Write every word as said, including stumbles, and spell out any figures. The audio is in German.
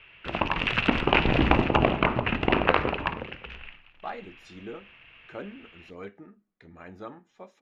Beide Ziele können und sollten gemeinsam verfolgt werden.